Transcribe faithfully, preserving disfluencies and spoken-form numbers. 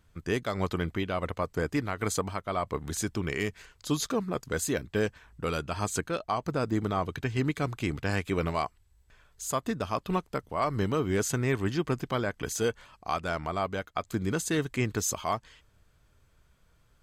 තේ ගංවතුරෙන් පීඩාවට පත්ව ඇති නගර සභා කලාප විසිතුනේ සුදුසුකම්ලත් වැසියන්ට ඩොලර් දහසක ආපදා දීමනාවකට හිමිකම් කීමට හැකි වනවා. සති දහතුනක් දක්වා මෙම ව්‍යසනයේ ඍජු ප්‍රතිඵලයක් ලෙස ආදායම් අලාභයක් අත්විඳින සේවකයන්ට සහ